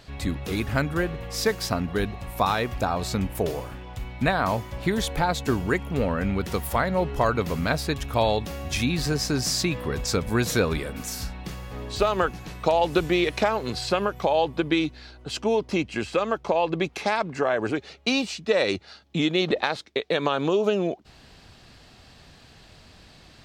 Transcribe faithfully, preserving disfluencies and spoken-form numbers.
to eight hundred, six hundred, five thousand four. Now, here's Pastor Rick Warren with the final part of a message called Jesus' Secrets of Resilience. Some are called to be accountants. Some are called to be school teachers. Some are called to be cab drivers. Each day, you need to ask, am I moving